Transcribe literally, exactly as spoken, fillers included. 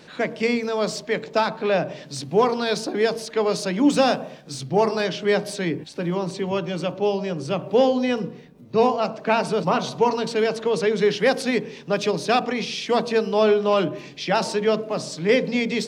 хоккейного спектакля сборная Советского Союза, сборная Швеции. Стадион сегодня заполнен, заполнен до отказа. Матч сборных Советского Союза и Швеции начался при счете ноль ноль. Сейчас идет последние десять.